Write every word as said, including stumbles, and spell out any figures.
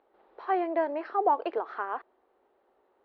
พลอยยังเดินไม่เข้าบล็อกอีกเหรอคะ